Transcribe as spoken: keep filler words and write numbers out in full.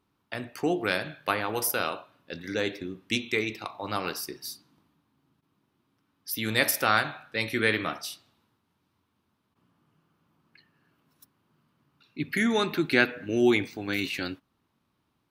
and program by ourselves and relate to big data analysis. See you next time. Thank you very much. If you want to get more information,